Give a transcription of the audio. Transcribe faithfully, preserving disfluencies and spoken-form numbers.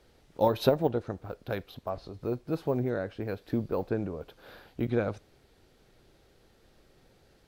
or several different types of buses. This one here actually has two built into it. You could have